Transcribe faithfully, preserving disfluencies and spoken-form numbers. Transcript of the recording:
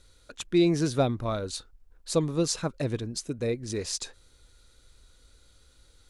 Such beings as vampires. Some of us have evidence that they exist.